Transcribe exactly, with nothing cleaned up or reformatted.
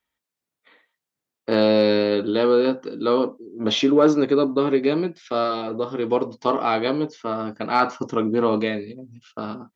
آآ اللعبة ديّة اللي هو باشيل وزن كده بضهري جامد، فضهري برضه طرقع جامد، فكان قعد فترة كبيرة واجعني يعني ف